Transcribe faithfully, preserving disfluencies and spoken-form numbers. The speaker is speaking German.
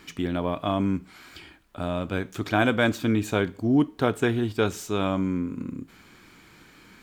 spielen. Aber ähm, äh, bei, für kleine Bands finde ich es halt gut tatsächlich, dass ähm,